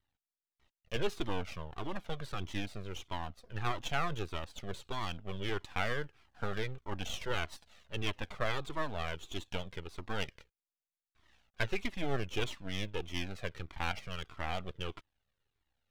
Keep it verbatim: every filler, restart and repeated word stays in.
In this devotional, I want to focus on Jesus' response and how it challenges us to respond when we are tired, hurting, or distressed, and yet the crowds of our lives just don't give us a break. I think if you were to just read that Jesus had compassion on a crowd with no